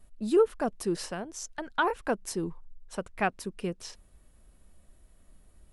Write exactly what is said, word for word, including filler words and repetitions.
You've got two sons, and I've got two, said Kat to Kit.